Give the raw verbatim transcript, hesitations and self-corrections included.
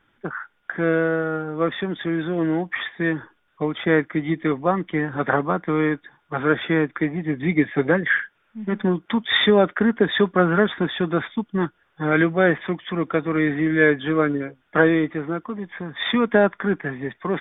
к, во всем цивилизованном обществе получает кредиты в банке, отрабатывает, возвращает кредиты, двигается дальше. Поэтому тут все открыто, все прозрачно, все доступно. Любая структура, которая изъявляет желание проверить и ознакомиться, все это открыто здесь. Просто